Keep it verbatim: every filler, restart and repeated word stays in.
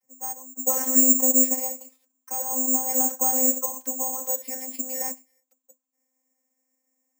Presentaron cuatro listas diferentes, cada una de las cuales obtuvo votaciones similares.